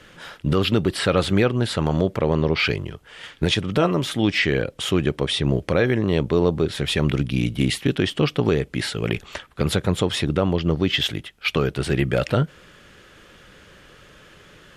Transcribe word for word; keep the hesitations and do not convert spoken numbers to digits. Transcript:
должны быть соразмерны самому правонарушению. Значит, в данном случае, судя по всему, правильнее было бы совсем другие действия, то есть то, что вы описывали. В конце концов, всегда можно вычислить, что это за ребята.